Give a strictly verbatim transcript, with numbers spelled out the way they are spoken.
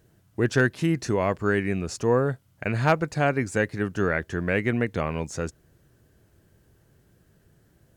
which are key to operating the store, and Habitat Executive Director Megan McDonald says